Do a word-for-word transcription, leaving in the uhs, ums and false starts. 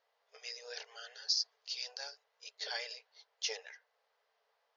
Medio hermanas Kendall y Kylie Jenner.